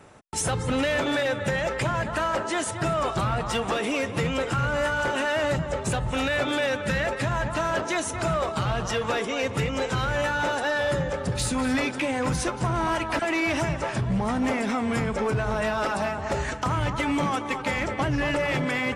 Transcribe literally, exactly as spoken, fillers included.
सपने में देखा था जिसको आज वही दिन आया है, सपने में देखा था जिसको आज वही दिन आया है। सूली के उस पार खड़ी है माँ ने हमें बुलाया है, आज मौत के पलड़े में